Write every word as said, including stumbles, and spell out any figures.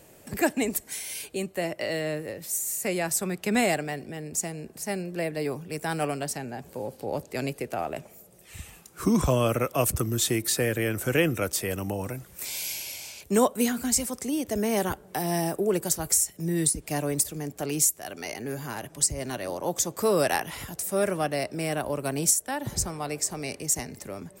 Jag kan inte, inte äh, säga så mycket mer, men, men sen, sen blev det ju lite annorlunda sen på, på åttio- och nittiotalet. Hur har aftonmusikserien förändrats genom åren? No, vi har kanske fått lite mer äh, olika slags musiker och instrumentalister med nu här på senare år. Också körer. Att förr var det mera organister som var liksom i, i centrum.